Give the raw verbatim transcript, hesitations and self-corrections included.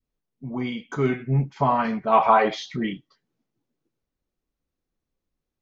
We couldn't find the high street.